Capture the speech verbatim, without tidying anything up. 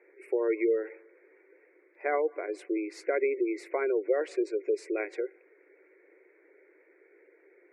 for your help as we study these final verses of this letter.